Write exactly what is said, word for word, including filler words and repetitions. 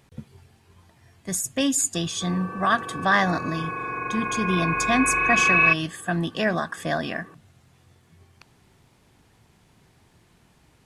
The space station rocked violently due to the intense pressure wave from the airlock failure.